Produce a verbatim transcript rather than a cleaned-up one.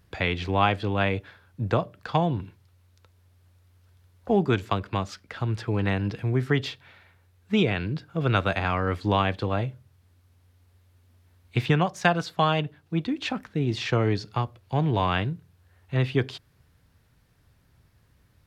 page live delay dot com. All good funk must come to an end, and we've reached the end of another hour of Live Delay. If you're not satisfied, we do chuck these shows up online, and if you're